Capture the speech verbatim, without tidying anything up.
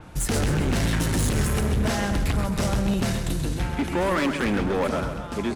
Before entering the water, it is